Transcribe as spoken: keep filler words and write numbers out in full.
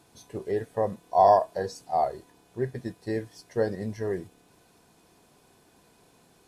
to ill from R S I, repetitive strain injury.